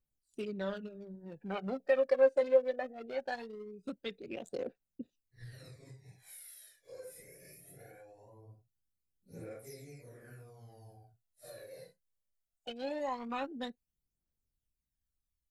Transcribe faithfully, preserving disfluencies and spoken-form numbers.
Sí, no, no, no, nunca, nunca me salió bien las galletas y siempre quería hacer. Sí, además me,